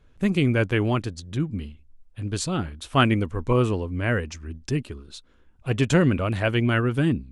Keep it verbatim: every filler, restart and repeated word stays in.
thinking that they wanted to dupe me, and besides, finding the proposal of marriage ridiculous, I determined on having my revenge.